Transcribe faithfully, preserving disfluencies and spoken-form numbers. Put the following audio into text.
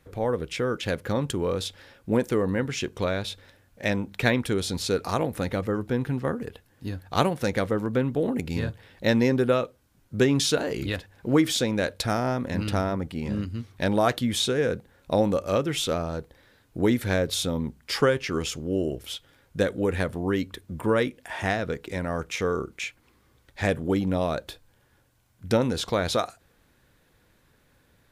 part of a church have come to us, went through our membership class, and came to us and said, I don't think I've ever been converted. Yeah. I don't think I've ever been born again, yeah. and ended up being saved. Yeah. We've seen that time and mm-hmm. time again. Mm-hmm. And like you said, on the other side, we've had some treacherous wolves that would have wreaked great havoc in our church had we not done this class. I,